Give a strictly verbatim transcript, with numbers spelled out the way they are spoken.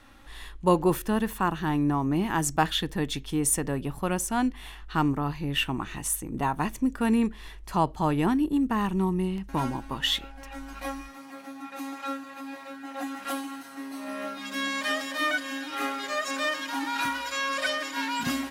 با گفتار فرهنگنامه از بخش تاجیکی صدای خراسان همراه شما هستیم. دعوت می‌کنیم تا پایان این برنامه با ما باشید.